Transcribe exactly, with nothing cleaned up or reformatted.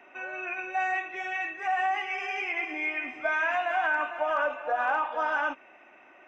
النجدين فلا اقتحم